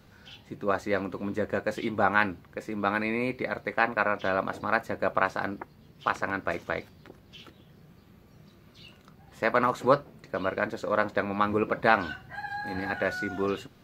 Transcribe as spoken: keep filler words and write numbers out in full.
situasi yang untuk menjaga keseimbangan. Keseimbangan ini diartikan karena dalam asmara jaga perasaan pasangan baik-baik. Seven Oaks Wood digambarkan seseorang sedang memanggul pedang. Ini ada simbol